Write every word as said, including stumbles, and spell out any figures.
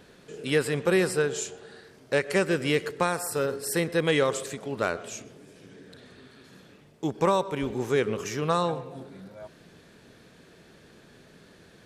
E as empresas, a cada dia que passa, sentem maiores dificuldades. O próprio Governo Regional